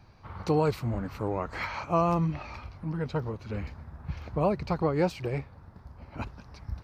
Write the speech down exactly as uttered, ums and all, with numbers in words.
Delightful morning for a walk. Um, what am I going to talk about today? Well, I could talk about yesterday.